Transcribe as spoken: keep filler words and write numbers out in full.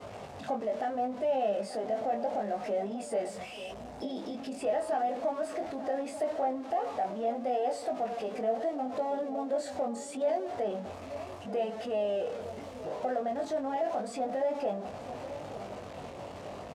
Completamente estoy de acuerdo con lo que dices. Y, y quisiera saber cómo es que tú te diste cuenta también de esto, porque creo que no todo el mundo es consciente de que, por lo menos yo no era consciente de que